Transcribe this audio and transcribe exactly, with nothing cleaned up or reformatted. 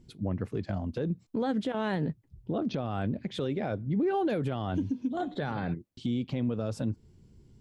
wonderfully talented. Love John. Love John. Actually, yeah, we all know John. Love John. He came with us and